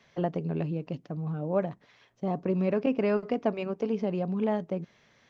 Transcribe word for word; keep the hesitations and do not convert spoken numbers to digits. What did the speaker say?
la tecnología que estamos ahora. O sea, primero que creo que también utilizaríamos la tecnología